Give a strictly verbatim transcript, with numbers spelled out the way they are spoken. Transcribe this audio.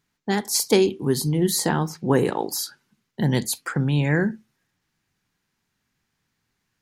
That state was New South Wales, and its premier